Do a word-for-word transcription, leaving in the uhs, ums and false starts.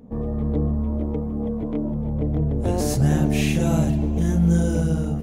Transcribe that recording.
A snapshot in the